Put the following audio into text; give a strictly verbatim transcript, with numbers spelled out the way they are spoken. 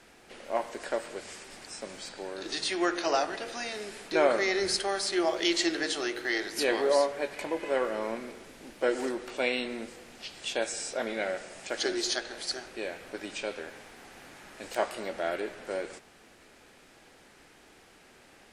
off the cuff with some scores. Did you work collaboratively in no. creating scores? So you all, each individually created scores? Yeah, we all had come up with our own, but we were playing chess, I mean, uh, checkers. Chinese checkers, yeah. Yeah, with each other and talking about it, but